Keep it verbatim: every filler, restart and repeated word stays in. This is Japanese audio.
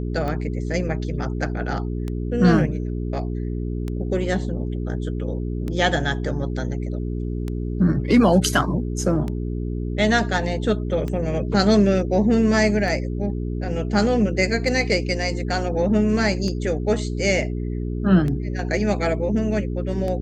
たわけでさ、今決まったから。そんなのうん。になんか、怒り出すのとか、ちょっと嫌だなって思ったんだけど。うん。今起きたのその。え、なんかね、ちょっと、その、頼むごふんまえぐらい、ごあの、頼む、出かけなきゃいけない時間のごふんまえに一応起こして、うん。で、なんか今からごふんごに子供を